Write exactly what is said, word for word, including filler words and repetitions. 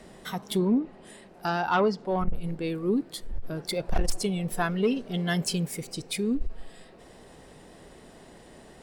Khartoum. Uh, I was born in Beirut uh, to a Palestinian family in nineteen fifty-two.